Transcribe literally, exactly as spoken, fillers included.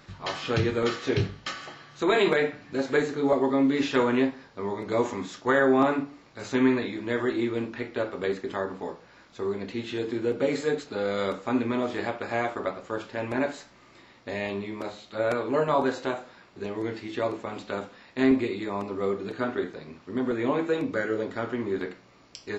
I'll show you those too. So anyway, that's basically what we're going to be showing you, and we're going to go from square one, assuming that you've never even picked up a bass guitar before. So we're going to teach you through the basics, the fundamentals you have to have for about the first ten minutes, and you must uh, learn all this stuff. But then we're going to teach you all the fun stuff and get you on the road to the country thing. Remember, the only thing better than country music is